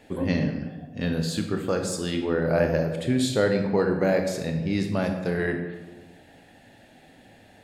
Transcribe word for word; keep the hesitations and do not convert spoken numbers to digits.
with him in a Superflex league where I have two starting quarterbacks and he's my third.